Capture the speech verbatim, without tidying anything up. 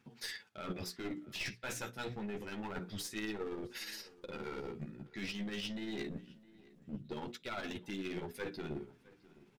Euh, parce que je suis pas certain qu'on ait vraiment la poussée euh, euh, que j'imaginais. En tout cas, elle était en fait euh,